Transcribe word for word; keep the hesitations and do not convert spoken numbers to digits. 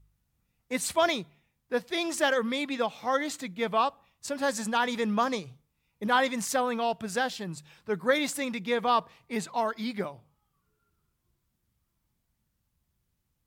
It's funny, the things that are maybe the hardest to give up, sometimes is not even money and not even selling all possessions. The greatest thing to give up is our ego.